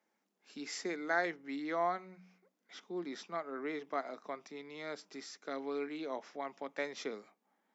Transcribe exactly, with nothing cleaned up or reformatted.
He said life beyond school is not a race but a continuous discovery of one potential